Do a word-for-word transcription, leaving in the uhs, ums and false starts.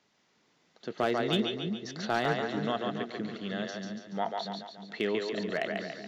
Surprisingly, his clients do not have vacuum cleaners, mops, pails and rags.